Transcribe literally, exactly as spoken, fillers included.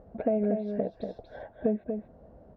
Playlist tips. Both